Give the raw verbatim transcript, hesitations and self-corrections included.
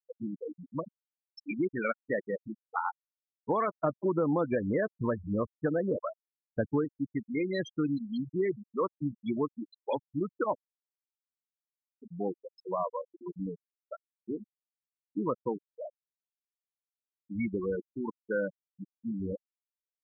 свидетель распятия Христа, город, откуда Магомед вознесся на небо. Такое впечатление, что религия бьет из его песков ключом. Бога слава улыбнулся и вошел в сад. Видовая куртка и синяя